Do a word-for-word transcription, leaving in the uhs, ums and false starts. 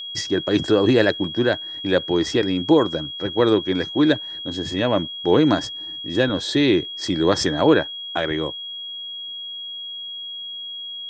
si al país todavía la cultura y la poesía le importan. Recuerdo que en la escuela nos enseñaban poemas, ya no sé si lo hacen ahora, agregó.